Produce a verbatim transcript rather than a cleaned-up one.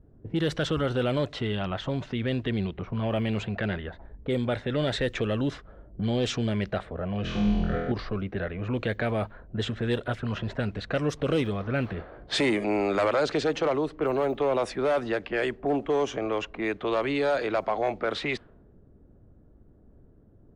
Decir a estas horas de la noche, a las once y veinte minutos, una hora menos en Canarias, que en Barcelona se ha hecho la luz, no es una metáfora, no es un recurso literario, es lo que acaba de suceder hace unos instantes. Carlos Torreiro, adelante. Sí, la verdad es que se ha hecho la luz, pero no en toda la ciudad, ya que hay puntos en los que todavía el apagón persiste.